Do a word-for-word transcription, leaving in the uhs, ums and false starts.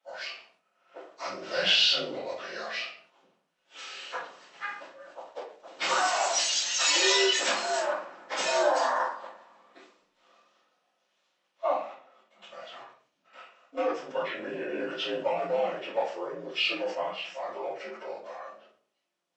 Adesso lo piace. Now from watching me, you can see my mind offering with super fast fiber optic broadband.